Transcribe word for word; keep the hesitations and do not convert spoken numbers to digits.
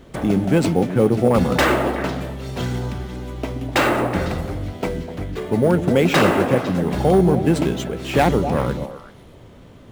The Invisible Coat of Armor. For more information on protecting your home or business with ShatterGuard,